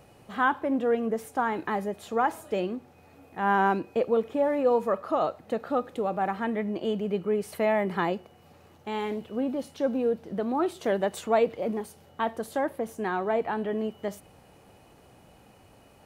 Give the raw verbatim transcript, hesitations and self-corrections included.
happen during this time as it's rusting, um, it will carry over cook, to cook to about one hundred eighty degrees Fahrenheit and redistribute the moisture that's right in the, at the surface now, right underneath this.